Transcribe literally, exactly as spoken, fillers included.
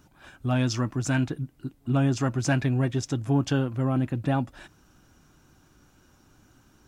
Lawyers, represent, lawyers representing registered voter Veronica Delp